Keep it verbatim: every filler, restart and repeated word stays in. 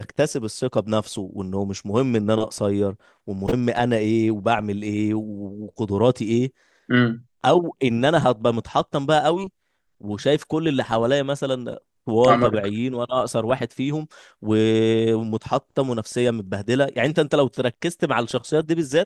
يكتسب الثقة بنفسه، وانه مش مهم ان انا قصير، ومهم انا ايه وبعمل ايه وقدراتي ايه. امم. او ان انا هبقى متحطم بقى قوي، وشايف كل اللي حواليا مثلا طوال عمرك. طبيعيين وانا اقصر واحد فيهم، و- ومتحطم ونفسيا متبهدله. يعني انت انت لو تركزت مع الشخصيات دي بالذات